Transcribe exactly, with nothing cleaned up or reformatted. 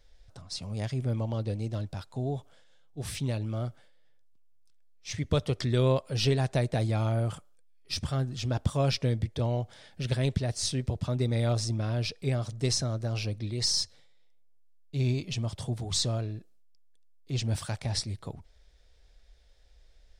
Attention, il arrive un moment donné dans le parcours où finalement, je ne suis pas toute là, j'ai la tête ailleurs, je, prends, je m'approche d'un buton, je grimpe là-dessus pour prendre des meilleures images et en redescendant, je glisse et je me retrouve au sol et je me fracasse les côtes.